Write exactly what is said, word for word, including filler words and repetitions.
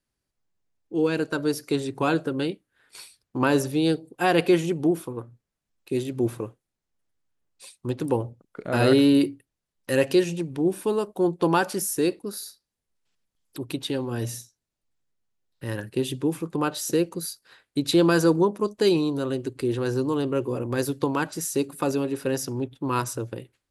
Ou era talvez queijo de coalho também, mas vinha. Ah, era queijo de búfala. Queijo de búfala. Muito bom. Caraca. Aí era queijo de búfala com tomates secos. O que tinha mais? Era queijo de búfala, tomates secos. E tinha mais alguma proteína além do queijo, mas eu não lembro agora. Mas o tomate seco fazia uma diferença muito massa, velho.